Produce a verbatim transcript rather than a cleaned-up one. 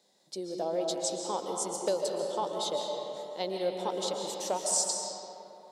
do with our agency partners is built on a partnership, and you know, a partnership of trust.